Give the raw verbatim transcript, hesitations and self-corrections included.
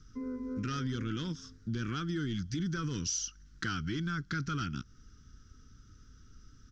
Radio Reloj de Radio Il Tir de dos, cadena catalana.